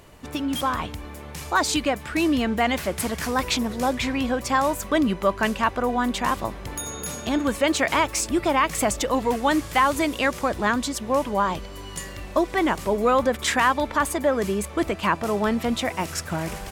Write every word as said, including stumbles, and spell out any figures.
thing you buy. Plus, you get premium benefits at a collection of luxury hotels when you book on Capital One Travel. And with Venture X, you get access to over one thousand airport lounges worldwide. Open up a world of travel possibilities with the Capital One Venture X card.